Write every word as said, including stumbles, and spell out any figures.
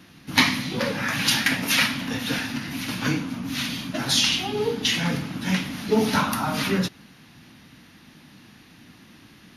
对对，哎，打心拳，哎，有打。